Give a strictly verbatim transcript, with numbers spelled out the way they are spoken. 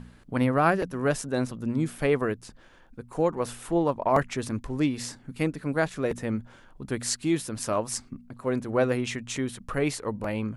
When he arrived at the residence of the new favorite, the court was full of archers and police who came to congratulate him or to excuse themselves, according to whether he should choose to praise or blame.